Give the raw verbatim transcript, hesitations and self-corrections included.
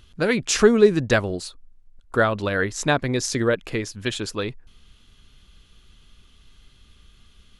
Very truly the devil's, growled Larry, snapping his cigarette case viciously.